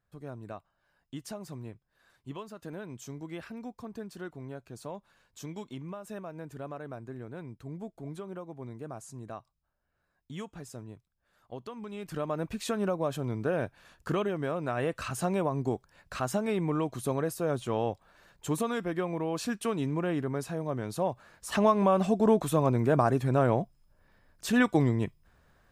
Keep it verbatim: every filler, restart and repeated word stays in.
소개합니다. 이창섭님, 이번 사태는 중국이 한국 컨텐츠를 공략해서 중국 입맛에 맞는 드라마를 만들려는 동북공정이라고 보는 게 맞습니다. 이오팔삼님, 어떤 분이 드라마는 픽션이라고 하셨는데 그러려면 아예 가상의 왕국, 가상의 인물로 구성을 했어야죠. 조선을 배경으로 실존 인물의 이름을 사용하면서 상황만 허구로 구성하는 게 말이 되나요? 칠육공육님,